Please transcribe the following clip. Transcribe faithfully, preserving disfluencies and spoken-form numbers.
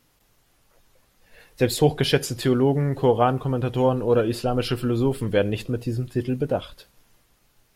Selbst hochgeschätzte Theologen, Koran-Kommentatoren oder islamische Philosophen werden nicht mit diesem Titel bedacht.